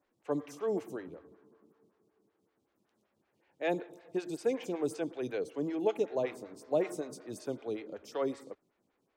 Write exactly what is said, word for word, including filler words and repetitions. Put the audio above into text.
from true freedom. And his distinction was simply this. When you look at license, license is simply a choice of